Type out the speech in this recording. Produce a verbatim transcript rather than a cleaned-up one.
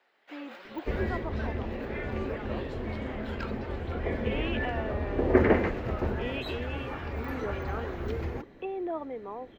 C'est beaucoup plus important. Et, euh, et, et, énormément